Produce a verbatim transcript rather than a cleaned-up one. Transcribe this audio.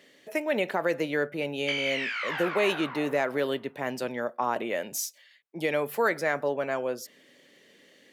I think when you cover the European Union, the way you do that really depends on your audience. You know, for example, when I was